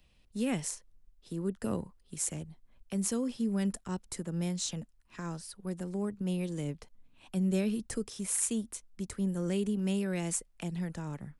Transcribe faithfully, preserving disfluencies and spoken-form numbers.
Yes, he would go, he said. And so he went up to the mansion house where the Lord Mayor lived, and there he took his seat between the Lady Mayoress and her daughter.